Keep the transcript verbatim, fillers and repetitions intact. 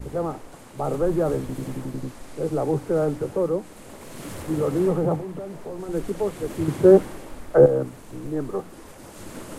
se llama Marbella veinticinco, es la búsqueda del tesoro, y los niños que se apuntan forman equipos de quince eh, miembros.